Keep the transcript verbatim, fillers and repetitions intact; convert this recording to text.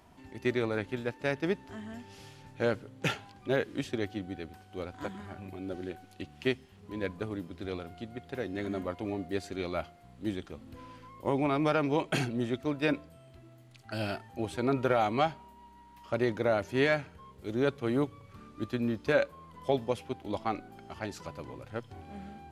اتيريغلا كل تاتبت هاف نا أسرة كيل بيدا بتدورات تك من نبلة إكى من الدهور بتريغلا كيل بترى نيجنا برتوم بيسريغلا ميوزيكال وقونا مرام بو ميوزيكال دين وسنن دراما خريغرافيا رياض هيوك bütün nüte kol basbut ulakan hayız kata bolar hep.